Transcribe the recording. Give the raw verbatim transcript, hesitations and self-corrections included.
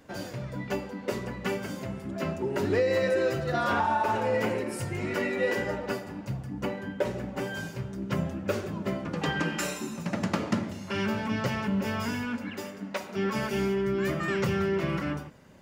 Little darling spirit,